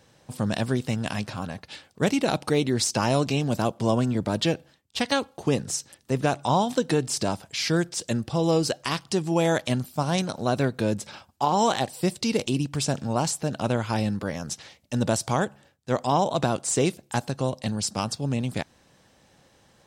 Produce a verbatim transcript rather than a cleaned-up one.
From everything iconic. Ready to upgrade your style game without blowing your budget? Check out Quince. They've got all the good stuff, shirts and polos, activewear, and fine leather goods, all at fifty to eighty percent less than other high-end brands. And the best part? They're all about safe, ethical, and responsible manufacturing.